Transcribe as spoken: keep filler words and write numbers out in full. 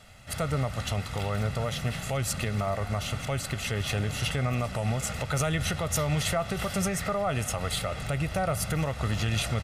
Wtedy na początku wojny to właśnie polski naród, nasi polscy przyjaciele przyszli nam na pomoc, pokazali przykład całemu światu i potem zainspirowali cały świat. Tak i teraz, w tym roku widzieliśmy